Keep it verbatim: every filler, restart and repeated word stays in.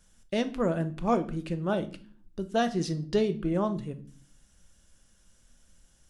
Emperor and Pope he can make, but that is indeed beyond him.